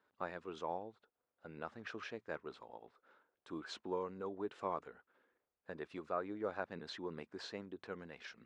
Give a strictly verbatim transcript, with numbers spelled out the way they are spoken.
I have resolved, and nothing shall shake that resolve, to explore no whit farther, and if you value your happiness you will make the same determination.